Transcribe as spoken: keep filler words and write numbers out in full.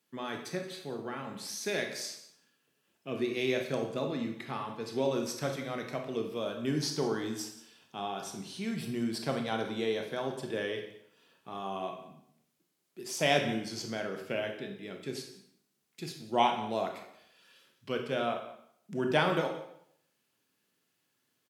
my tips for round six of the A F L W comp, as well as touching on a couple of uh, news stories, uh, some huge news coming out of the A F L today. Uh, sad news, as a matter of fact, and you know, just just rotten luck. But uh, we're down to